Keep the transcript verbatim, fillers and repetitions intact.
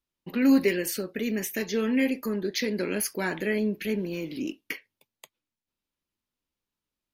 Conclude la sua prima stagione riconducendo la squadra in Premier League.